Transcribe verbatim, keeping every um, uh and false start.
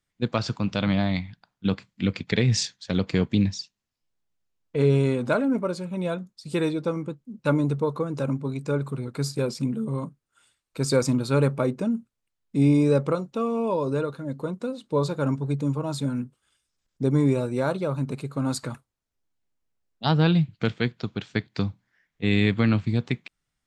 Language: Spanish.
De paso, contarme eh, lo que, lo que crees, o sea, lo que opinas. Eh, dale, me parece genial. Si quieres, yo también, pe- también te puedo comentar un poquito del curso que estoy haciendo, que estoy haciendo sobre Python. Y de pronto, de lo que me cuentas, puedo sacar un poquito de información de mi vida diaria o gente que conozca. Ah, dale, perfecto, perfecto. Eh, bueno, fíjate